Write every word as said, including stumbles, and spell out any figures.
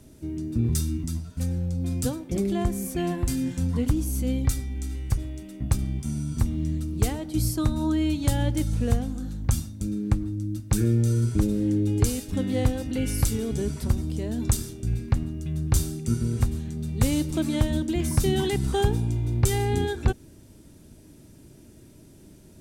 Dans tes classes de lycée, y a du sang et y a des pleurs, des premières blessures de ton cœur, les premières blessures, les premières